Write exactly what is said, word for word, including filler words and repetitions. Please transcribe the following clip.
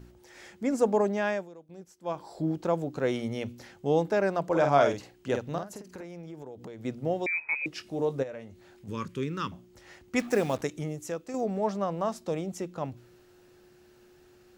Він забороняє виробництво хутра в Україні. Волонтери наполягають, п'ятнадцять країн Європи відмовили від шкуродерень. Варто і нам. Підтримати ініціативу можна на сторінці кампанії.